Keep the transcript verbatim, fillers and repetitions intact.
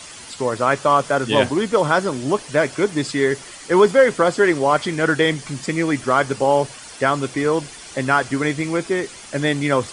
scores. I thought that as yeah. well. Louisville hasn't looked that good this year. It was very frustrating watching Notre Dame continually drive the ball down the field and not do anything with it. And then, you know,